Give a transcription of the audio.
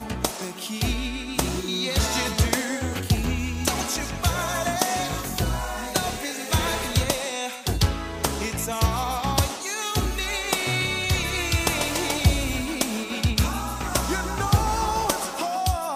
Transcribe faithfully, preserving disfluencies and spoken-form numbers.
the key. Yes, you do. Don't you find it? Love is like, yeah, it's all you need. You know it's hard.